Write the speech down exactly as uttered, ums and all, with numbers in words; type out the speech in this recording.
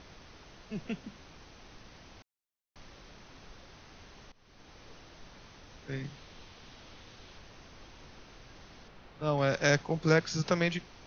Tem. Não, é, é complexo também de